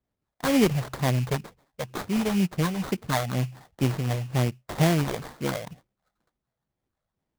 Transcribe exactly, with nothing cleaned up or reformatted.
Elliot has commented that Sweden joining Soprano gives them a victorious feeling.